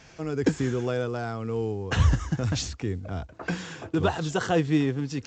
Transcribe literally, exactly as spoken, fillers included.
انا داك السيد الله يلا يعاونو مسكين. اه دابا بزاف خايفين فهمتي